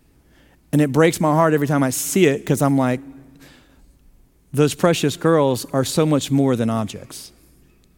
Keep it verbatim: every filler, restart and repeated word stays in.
And it breaks my heart every time I see it because I'm like, those precious girls are so much more than objects.